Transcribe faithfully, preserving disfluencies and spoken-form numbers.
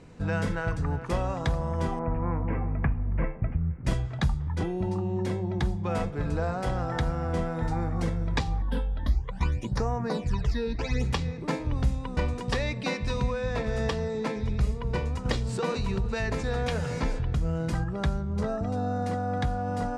לנגוקו Babylon, you're coming to take it, take it away. So you better run, run, run.